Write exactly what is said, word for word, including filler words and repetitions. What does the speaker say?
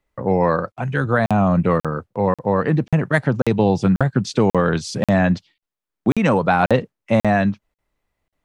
or underground or or or independent record labels and record stores, and we know about it. And